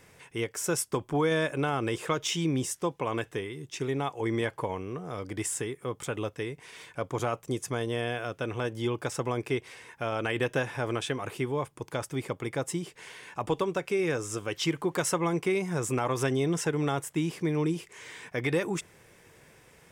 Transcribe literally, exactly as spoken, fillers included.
Jak se stopuje na nejchladší místo planety, čili na Oymyakon, kdysi před lety. Pořád nicméně tenhle díl Casablanky najdete v našem archivu a v podcastových aplikacích. A potom taky z večírku Casablanky, z narozenin sedmnáctých minulých, kde už